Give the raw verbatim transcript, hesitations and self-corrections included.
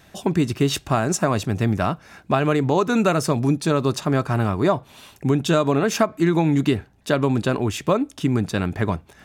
홈페이지 게시판 사용하시면 됩니다. 말머리 뭐든 달아서 문자라도 참여 가능하고요. 문자 번호는 샵 일공육일, 짧은 문자는 오십 원, 긴 문자는 백 원.